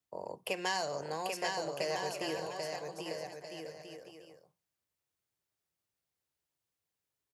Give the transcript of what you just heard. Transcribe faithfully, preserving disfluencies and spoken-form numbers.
o quemado, ¿no? Quemado, o sea, como que derretido, derretido, derretido, derretido.